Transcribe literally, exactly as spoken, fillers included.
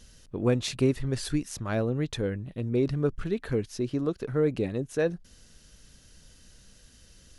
But when she gave him a sweet smile in return, and made him a pretty curtsy, he looked at her again and said,